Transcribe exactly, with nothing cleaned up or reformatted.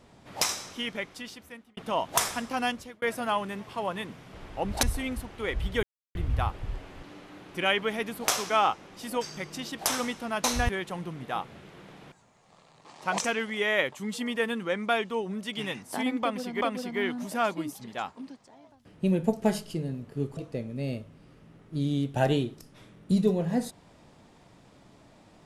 키 백칠십 센티미터, 탄탄한 체구에서 나오는 파워는 엄지 스윙 속도의 비결입니다. 드라이브 헤드 속도가 시속 백칠십 킬로미터나 될 정도입니다. 장타를 위해 중심이 되는 왼발도 움직이는 스윙 방식을, 방식을 구사하고 있습니다. 힘을 폭발시키는 그거기 때문에 이 발이 이동을 할 수